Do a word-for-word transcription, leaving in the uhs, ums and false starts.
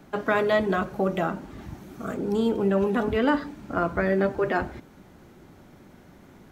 Peranan nakoda. Ha, ini undang-undang dia lah, ha, peranan nakoda.